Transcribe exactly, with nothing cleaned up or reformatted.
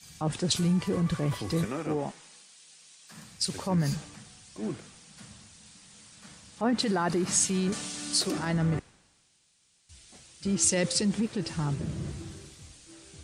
auf das linke und rechte Ohr zu kommen. Gut. Heute lade ich Sie zu einer Methode, die ich selbst entwickelt habe.